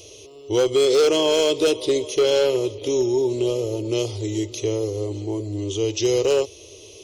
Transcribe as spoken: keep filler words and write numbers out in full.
وبإرادتك دون نهيك منزجرا